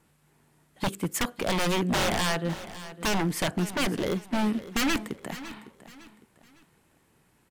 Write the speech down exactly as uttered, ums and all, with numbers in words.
riktigt socker, eller det är genomsötningsmedel i. Mm. Jag vet inte.